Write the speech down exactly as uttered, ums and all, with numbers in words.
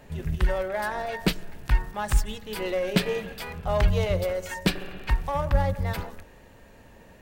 You feel alright, my sweet little lady? Oh yes, alright now.